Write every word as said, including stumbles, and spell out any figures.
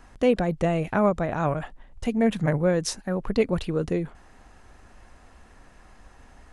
Day by day, hour by hour. Take note of my words. I will predict what he will do.